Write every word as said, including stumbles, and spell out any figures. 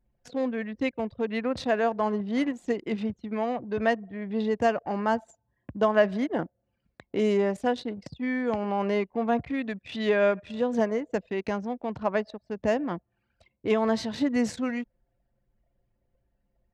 Façon de lutter contre l'îlot de chaleur dans les villes, c'est effectivement de mettre du végétal en masse dans la ville et heu, ça chez X U, on en est convaincus depuis, heu, plusieurs années. Ça fait quinze ans qu'on travaille sur ce thème et on a cherché des solu